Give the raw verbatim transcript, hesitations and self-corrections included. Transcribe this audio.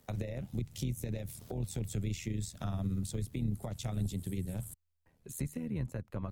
are there with kids that have all sorts of issues. Um, so it's been quite challenging to be there. Cesareans at Kamak